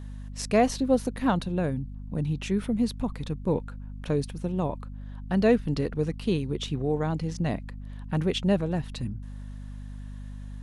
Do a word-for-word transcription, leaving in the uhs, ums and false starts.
Scarcely was the Count alone when he drew from his pocket a book closed with a lock, and opened it with a key which he wore round his neck, and which never left him.